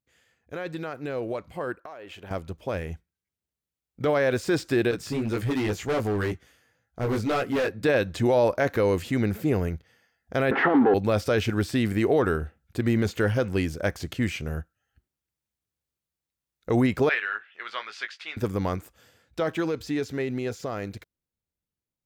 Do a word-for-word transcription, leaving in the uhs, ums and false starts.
and I did not know what part I should have to play. Though I had assisted at scenes of hideous revelry, I was not yet dead to all echo of human feeling, and I trembled lest I should receive the order to be Mister Headley's executioner. A week later, it was on the sixteenth of the month, Doctor Lipsius made me a sign to